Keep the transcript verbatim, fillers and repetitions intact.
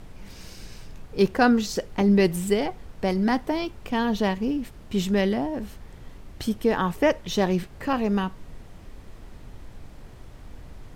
Et comme je, elle me disait, ben, le matin, quand j'arrive, puis je me lève, puis qu'en fait, j'arrive carrément